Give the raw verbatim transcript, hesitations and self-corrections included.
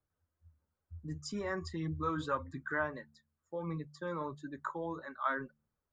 The T N T blows up the granite, forming a tunnel to the coal and iron.